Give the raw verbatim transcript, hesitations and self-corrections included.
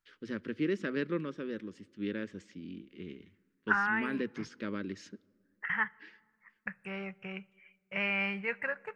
O sea, ¿prefieres saberlo o no saberlo si estuvieras así, eh, pues mal Ay, de tus cabales? ajá, ok, ok. Eh, yo creo que